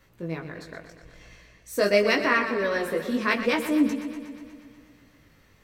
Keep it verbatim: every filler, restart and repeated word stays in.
the vampire scrubs. So they went back and realized that he had, yes, indeed,